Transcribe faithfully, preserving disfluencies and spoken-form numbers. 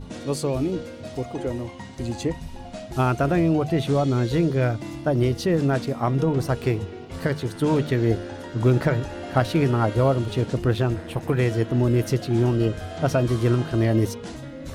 我说你过过着呢，自己吃。啊，当然我最喜欢南京个，但你吃那就安东个 sake， 开始做这个滚开，开始那叫我们吃个不像巧克力这么你吃起用的，那三只鸡肉可能也是。